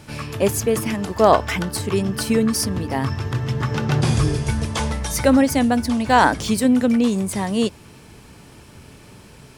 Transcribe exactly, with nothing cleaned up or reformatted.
에스비에스 한국어 간추린 주요 뉴스입니다. 스캇 모리슨 연방총리가 기준금리 인상이